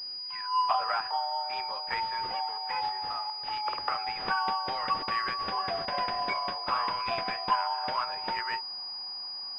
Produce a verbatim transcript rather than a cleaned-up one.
Yeah, alright, need more patience, need more patience. Uh, keep me from these warring spirits. I don't even wanna hear it.